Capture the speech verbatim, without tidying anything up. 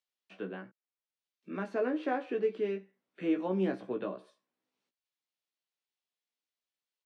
دادن. مثلا شرح شده که پیغامی از خداست.